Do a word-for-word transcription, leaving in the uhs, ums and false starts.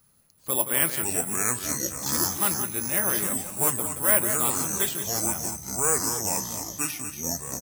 Philip answered him, "Hundred denarii of worth of bread is not sufficient for them."